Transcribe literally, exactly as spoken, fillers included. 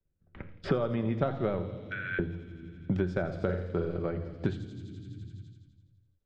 So, I mean, he talked about this aspect, the like, just